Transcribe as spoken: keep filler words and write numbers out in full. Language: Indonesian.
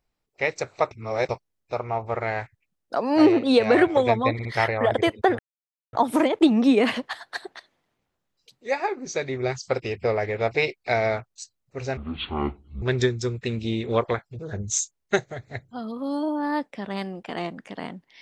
Kayak cepet loh itu turnovernya. Hmm, iya baru Kayak mau ngomong. pergantian karyawan Berarti gitu. turnovernya tinggi ya? Ya bisa dibilang seperti itu lah gitu. Tapi eh perusahaan menjunjung tinggi work life balance. Oh, wah, keren, keren, keren.